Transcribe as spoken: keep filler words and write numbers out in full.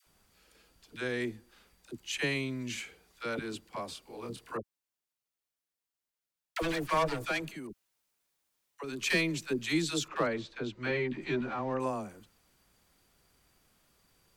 today the change that is possible. Let's pray. Heavenly Father, thank you for the change that Jesus Christ has made in our lives.